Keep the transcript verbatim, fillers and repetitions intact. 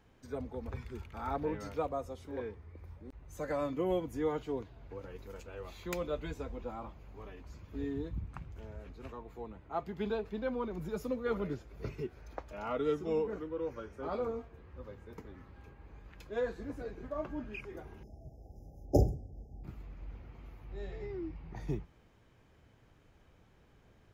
Titamkoma. Ah, muri kuitira basa sure. Saka ndo mudziyo wacho. Alright, alright, aiwa. Sure ndatoisa kutara. Alright. Eh. Eh, ndinoka kufona. Ah, pinde pinde muone mudziyo sono kuyafundisa. Ah, uripo ungorova excited. Hello. Ova excited. Eh, zvirisa ndikafundisika. Eh.